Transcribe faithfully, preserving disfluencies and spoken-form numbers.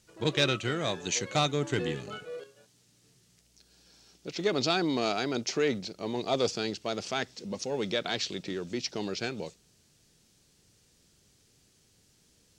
book editor of the Chicago Tribune. Mister Gibbons, I'm, uh, I'm intrigued, among other things, by the fact, before we get actually to your Beachcomber's Handbook,